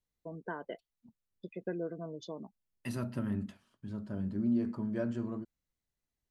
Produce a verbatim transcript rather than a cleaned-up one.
scontate, perché per loro non lo sono. Esattamente, esattamente. Quindi ecco, un viaggio proprio